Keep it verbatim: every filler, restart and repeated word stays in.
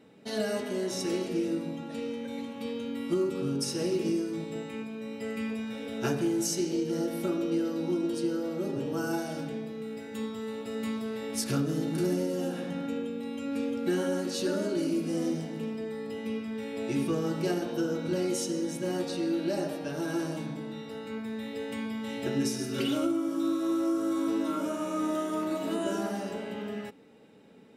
And I can save you. Who could save you? I can see that from your wounds you're open wide. It's coming clear, not you're leaving. You forgot the places that you left behind. And this is the long